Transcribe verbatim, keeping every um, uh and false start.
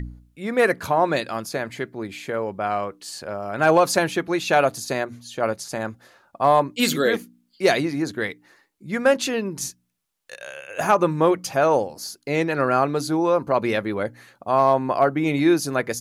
you made a comment on Sam Tripoli's show about, uh, and I love Sam Tripoli. Shout out to Sam. Shout out to Sam. Um, he's great. Yeah, he, he is great. You mentioned uh, how the motels in and around Missoula and probably everywhere um, are being used in like a